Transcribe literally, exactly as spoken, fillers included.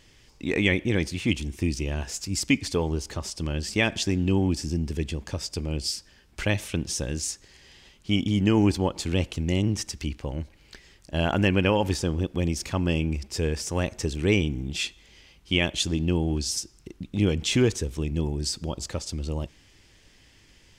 You know, he's a huge enthusiast. He speaks to all his customers. He actually knows his individual customers' preferences. He he knows what to recommend to people. Uh, and then when obviously when he's coming to select his range, he actually knows, you know, intuitively knows what his customers are like.